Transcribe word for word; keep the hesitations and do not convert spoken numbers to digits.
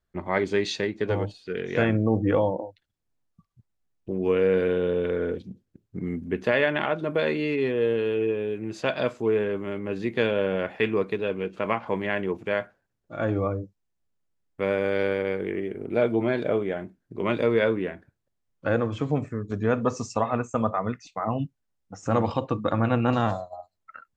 إنه حاجة زي الشاي كده اه، بس الشاي يعني. النوبي، اه اه. و بتاع يعني قعدنا بقى ايه، آه، نسقف ومزيكا حلوة كده بتبعهم يعني وبتاع. ايوه ايوه. ف لا جمال قوي يعني، جمال قوي قوي يعني. انا بشوفهم في فيديوهات، بس الصراحه لسه ما اتعاملتش معاهم. بس انا مم. بخطط بامانه ان انا